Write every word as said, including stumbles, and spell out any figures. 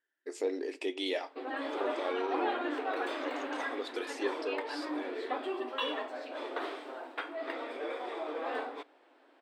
es el, el que guía total, a los trescientos. Eh,